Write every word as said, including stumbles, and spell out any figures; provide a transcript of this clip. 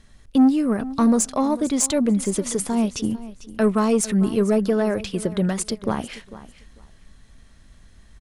In Europe, almost all the disturbances of society arise from the irregularities of domestic life.